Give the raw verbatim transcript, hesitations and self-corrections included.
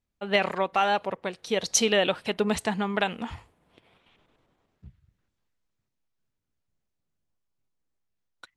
derrotada por cualquier chile de los que tú me estás nombrando.